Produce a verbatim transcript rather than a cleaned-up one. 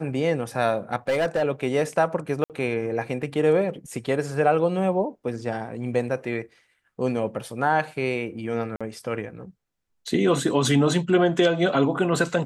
también, o sea, apégate a lo que ya está porque es lo que la gente quiere ver. Si quieres hacer algo nuevo, pues ya invéntate un nuevo personaje y una nueva historia, ¿no? Sí, o si, o si no, simplemente alguien- algo que no sea tan